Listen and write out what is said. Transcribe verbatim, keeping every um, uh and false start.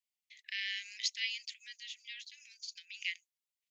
Ah, mas está entre uma das melhores do mundo, se não me engano.